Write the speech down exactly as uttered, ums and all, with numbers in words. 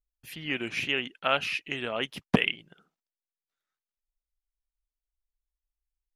Fille de Sherry Ash et de Rick Payne.